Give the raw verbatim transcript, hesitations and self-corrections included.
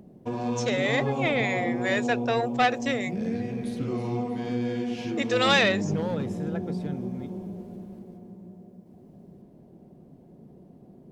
Chévere, debe ser todo un parche. ¿Y tú no bebes? No, esa es la cuestión. Mi-